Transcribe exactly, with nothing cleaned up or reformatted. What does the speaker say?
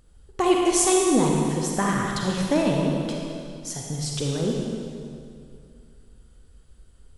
"About the same length as that, I think," said Miss Dewey.